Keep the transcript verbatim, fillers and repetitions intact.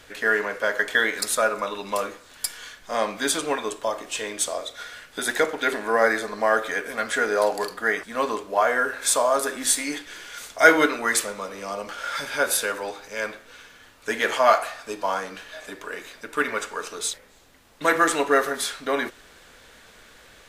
I carry in my pack. I carry it inside of my little mug. Um, this is one of those pocket chainsaws. There's a couple different varieties on the market, and I'm sure they all work great. You know those wire saws that you see? I wouldn't waste my money on them. I've had several, and they get hot, they bind, they break. They're pretty much worthless. My personal preference, don't even